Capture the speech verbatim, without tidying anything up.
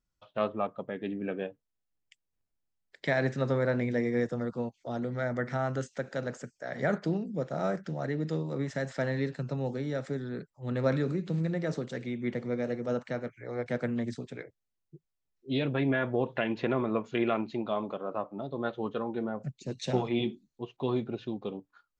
पचास लाख का पैकेज भी लगा है। क्या यार, इतना तो मेरा नहीं लगेगा, ये तो मेरे को मालूम है, बट हाँ दस तक का लग सकता है यार। तुम बता, तुम्हारी भी तो अभी शायद फाइनल ईयर खत्म हो गई या फिर होने वाली होगी। तुमने क्या सोचा कि बीटेक वगैरह के बाद अब क्या कर रहे हो या क्या करने की सोच रहे हो? यार भाई मैं बहुत टाइम से ना मतलब फ्रीलांसिंग काम कर रहा था अपना, तो मैं सोच रहा हूँ कि मैं अच्छा अच्छा। उसको ही उसको ही प्रस्यू करूँ।